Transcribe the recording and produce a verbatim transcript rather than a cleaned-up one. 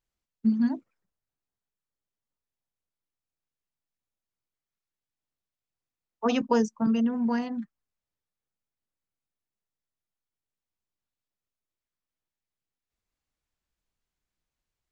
Ujú. Oye, pues conviene un buen.